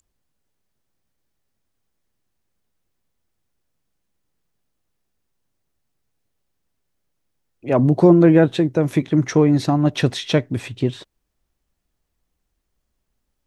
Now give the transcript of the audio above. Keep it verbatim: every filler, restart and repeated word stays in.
Ya bu konuda gerçekten fikrim çoğu insanla çatışacak bir fikir.